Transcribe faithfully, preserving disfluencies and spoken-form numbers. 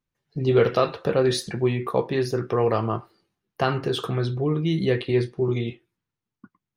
Llibertat per a distribuir còpies del programa, tantes com es vulgui i a qui es vulgui.